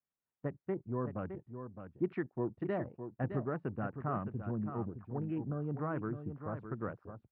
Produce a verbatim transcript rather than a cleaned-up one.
that fit your that budget. Fit your budget. Get your quote today, your quote today at Progressive dot com to join the over twenty-eight million drivers who trust Progressive.